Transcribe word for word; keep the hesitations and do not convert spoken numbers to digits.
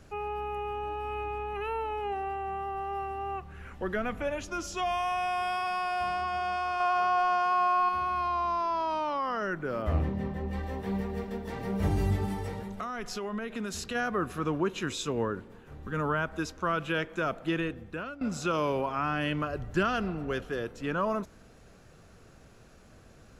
We're gonna finish the sword! Alright, so we're making the scabbard for the Witcher sword. We're gonna wrap this project up, get it donezo. I'm done with it, you know what I'm saying?